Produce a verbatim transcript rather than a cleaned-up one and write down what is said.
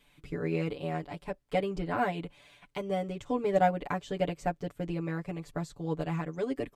period, and I kept getting denied. And then they told me that I would actually get accepted for the American Express school, that I had a really good